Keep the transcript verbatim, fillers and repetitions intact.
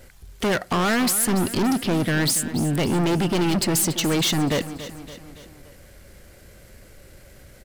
there are some indicators that you may be getting into a situation that